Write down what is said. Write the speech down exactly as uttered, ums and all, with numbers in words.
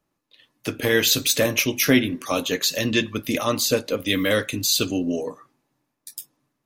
The pair's substantial trading projects ended with the onset of the American Civil War.